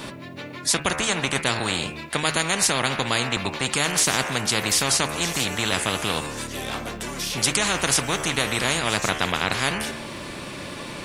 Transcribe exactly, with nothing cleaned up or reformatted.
Seperti yang diketahui, kematangan seorang pemain dibuktikan saat menjadi sosok inti di level klub. Jika hal tersebut tidak diraih oleh Pratama Arhan,